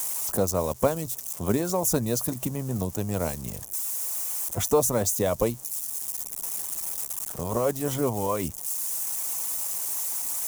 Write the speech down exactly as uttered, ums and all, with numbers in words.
сказала память, врезался несколькими минутами ранее. Что с растяпой? Вроде живой.